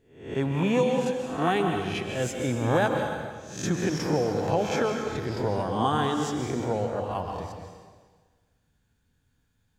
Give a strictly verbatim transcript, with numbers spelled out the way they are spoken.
They wield language as a weapon to control the culture, to control our minds, and control our politics.